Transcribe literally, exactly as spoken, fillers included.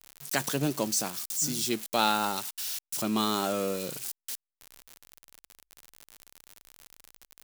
quatre-vingts comme ça. Si mmh. j'ai pas vraiment... Euh,